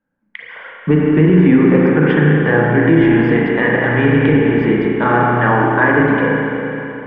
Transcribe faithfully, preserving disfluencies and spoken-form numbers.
With very few exceptions the British usage and American usage are now identical.